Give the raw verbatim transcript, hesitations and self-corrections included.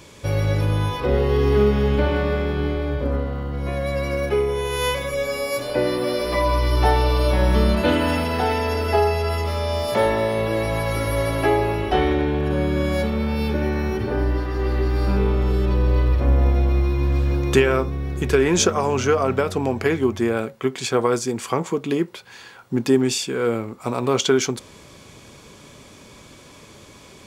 Der italienische Arrangeur Alberto Mompelio, der glücklicherweise in Frankfurt lebt, mit dem ich äh, an anderer Stelle schon